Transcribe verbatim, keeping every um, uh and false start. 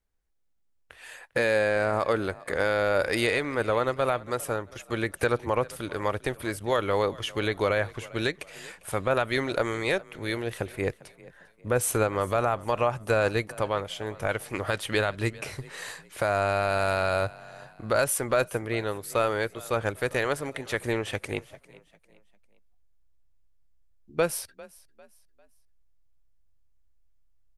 أه هقول لك، أه يا اما لو انا بلعب مثلا بوش بول ليج ثلاث مرات في ال- مرتين في الاسبوع، اللي هو بوش بول ليج ورايح بوش بول ليج، فبلعب يوم الاماميات ويوم الخلفيات. بس لما بلعب مره واحده ليج، طبعا عشان انت عارف انه محدش بيلعب ليج ف بقسم بقى التمرين نصها اماميات نصها خلفيات، يعني مثلا ممكن شكلين وشكلين. بس